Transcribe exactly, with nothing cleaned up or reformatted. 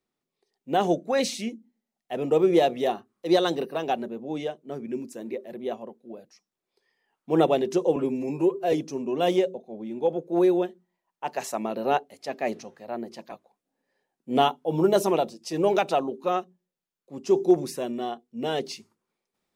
naho kweshi ebindu byabya ebyalangirikiranga nabebuya naho binemutsandia eribya horo kuwethu muna bwanete obuli mundu ayitondolaye okobuyingo bukuwiwe akasamalira ekyakayitokera nekyakako na omundu nasamalira ati kino ngataluka kuchokobusana nachi